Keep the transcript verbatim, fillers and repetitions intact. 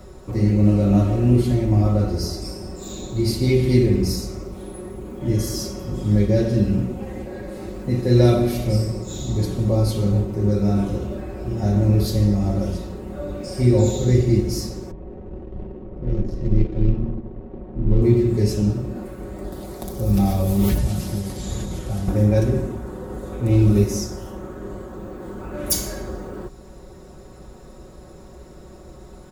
Even the non-evolutionary Maharajas, the state events, this magazine, Nityalabhishta, Vishnu Baswara, Vedanta, non-evolutionary Maharaj, he operates with glorification. So now we translate Bengali in English.